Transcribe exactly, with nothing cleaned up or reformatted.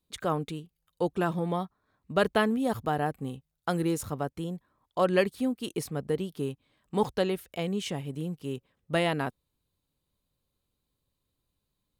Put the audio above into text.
کاؤنٹی، اوکلاہوما برطانوی اخبارات نے انگریز خواتین اور لڑکیوں کی عصمت دری کے مختلف عینی شاہدین کے بیانات